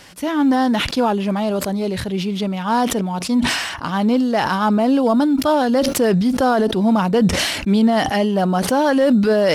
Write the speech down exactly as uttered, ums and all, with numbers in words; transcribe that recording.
تاعنا نحكيو على الجمعية الوطنية لخريجي الجامعات المعطلين عن العمل ومن طالت بطالتهم عدد من المطالب